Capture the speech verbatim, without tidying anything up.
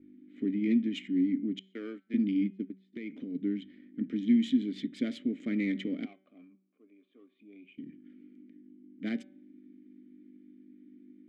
for the industry, which serves the needs of its stakeholders and produces a successful financial outcome for the association. That's